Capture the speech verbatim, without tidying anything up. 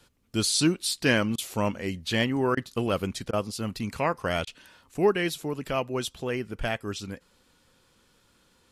The suit stems from a January eleventh, twenty seventeen car crash four days before the Cowboys played the Packers in